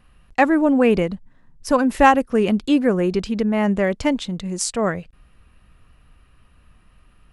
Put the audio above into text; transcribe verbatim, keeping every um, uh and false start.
Everyone waited, so emphatically and eagerly did he demand their attention to his story.